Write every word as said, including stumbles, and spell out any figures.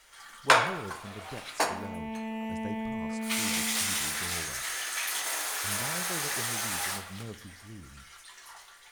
were heard from the depths below as they passed through the evil doorway. And now they were in the region of Murphy's room.